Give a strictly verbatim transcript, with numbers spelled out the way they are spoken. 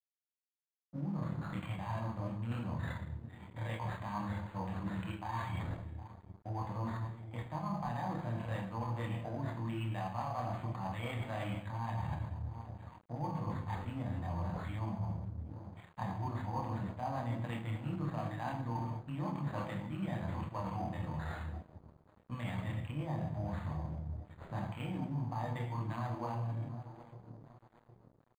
Unos se quedaron dormidos, recostados sobre sus equipajes. Otros estaban parados alrededor del pozo y lavaban su cabeza y cara. Otros hacían la oración. Algunos otros estaban entretenidos hablando y otros atendían a los cuadrúpedos. Me acerqué al pozo, saqué un balde con agua